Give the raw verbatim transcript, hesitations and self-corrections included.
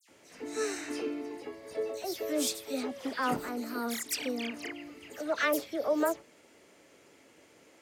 Ich wünschte, wir hätten auch ein Haustier. So eins wie Oma